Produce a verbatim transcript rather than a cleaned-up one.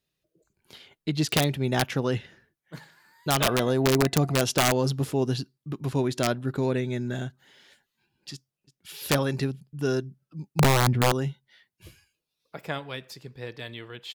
It just came to me naturally. No, not really. We were talking about Star Wars before this, before we started recording, and uh, just fell into the mind, really. I can't wait to compare Daniel Rich